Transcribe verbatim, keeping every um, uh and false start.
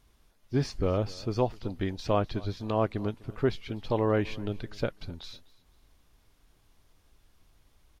This verse has often been cited as an argument for Christian toleration and acceptance.